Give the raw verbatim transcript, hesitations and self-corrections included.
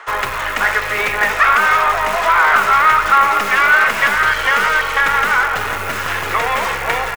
like a feeling. Oh, oh, oh, oh, oh, oh, oh, oh, oh, oh.